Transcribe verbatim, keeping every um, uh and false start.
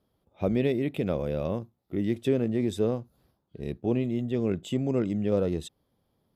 화면에 이렇게 나와요. 그리고 저는 여기서 본인 인증을 지문을 입력하라 했어요.